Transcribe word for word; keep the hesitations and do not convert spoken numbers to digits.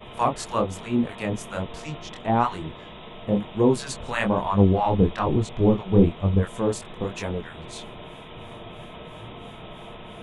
Foxgloves leaned against the pleached alley, and roses clamber on a wall that doubtless bore the weight of their first progenitors.